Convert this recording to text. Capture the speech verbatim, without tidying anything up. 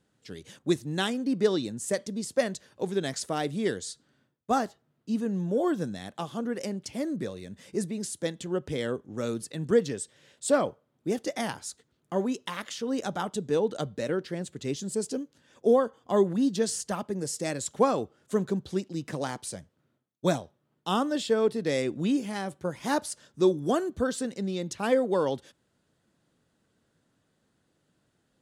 with ninety billion dollars set to be spent over the next five years. But even more than that, one hundred ten billion dollars is being spent to repair roads and bridges. So we have to ask, are we actually about to build a better transportation system? Or are we just stopping the status quo from completely collapsing? Well, on the show today, we have perhaps the one person in the entire world